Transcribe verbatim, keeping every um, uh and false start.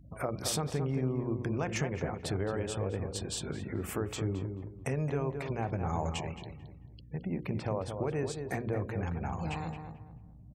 Um, something you've been lecturing about to various audiences. Uh, you refer to endocannabinology. Maybe you can tell us, what is endocannabinology? Yeah.